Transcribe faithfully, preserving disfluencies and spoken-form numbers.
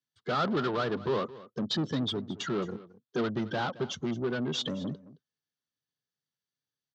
If God were to write a book, then two things would be true of it. There would be that which we would understand,